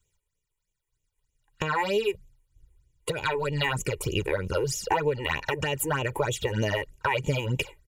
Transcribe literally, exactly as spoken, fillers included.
I, I wouldn't ask it to either of those. I wouldn't, that's not a question that I think